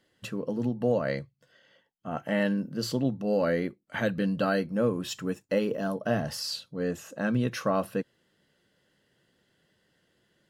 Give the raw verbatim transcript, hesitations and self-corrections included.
to a little boy. Uh, and this little boy had been diagnosed with A L S, with amyotrophic